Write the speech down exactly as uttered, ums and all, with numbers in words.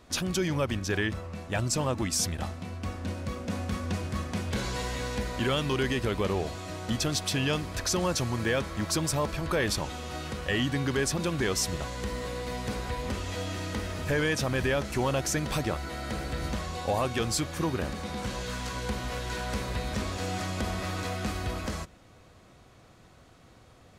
창조융합 인재를 양성하고 있습니다. 이러한 노력의 결과로 이천십칠 년 특성화 전문대학 육성사업 평가에서 에이 등급에 선정되었습니다. 해외 자매대학 교환학생 파견, 어학연수 프로그램,